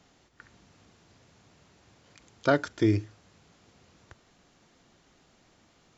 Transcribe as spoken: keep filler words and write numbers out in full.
так ты